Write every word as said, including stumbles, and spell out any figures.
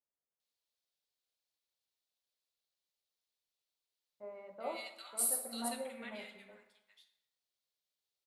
Eh, dos, dos de primaria y uno de kinder.